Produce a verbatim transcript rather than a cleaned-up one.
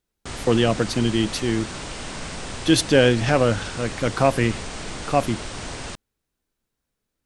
for the opportunity to just uh, have a, a, a coffee, coffee